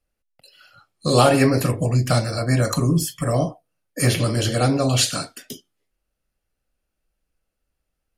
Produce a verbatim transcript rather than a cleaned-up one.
L'àrea metropolitana de Veracruz, però, és la més gran de l'estat.